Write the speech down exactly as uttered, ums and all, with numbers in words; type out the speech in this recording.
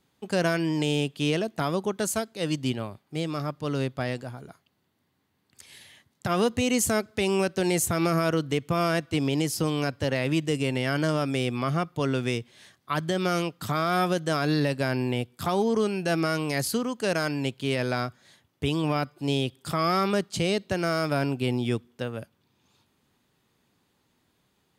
කරන්නේ කියලා තව කොටසක් ඇවිදිනවා මේ මහ පොළොවේ පය ගහලා. තව පිරිසක් පින්වතුනි සමහරු දෙපා ඇති මිනිසුන් අතර ඇවිදගෙන යනවා මේ මහ පොළොවේ. අද මං කාවද අල්ලගන්නේ කවුරුන්ද මං ඇසුරු කරන්නේ කියලා පින්වත්නි කාම චේතනාවන්ගෙන් යුක්තව